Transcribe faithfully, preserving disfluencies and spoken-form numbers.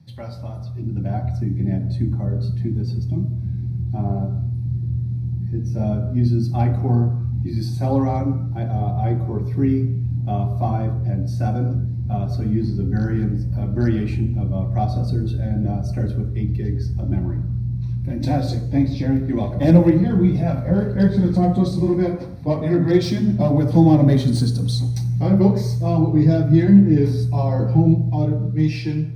express slots into the back, so you can add two cards to the system. Uh, it uh, uses iCore, uses Celeron, uh, iCore three, uh, five, and seven. Uh, so it uses a variant, uh, variation of uh, processors and uh, starts with eight gigs of memory. Fantastic. Thanks, Jerry. You're welcome. And over here we have Eric. Eric's going to talk to us a little bit about integration uh, with home automation systems. All right, folks. Uh, what we have here is our home automation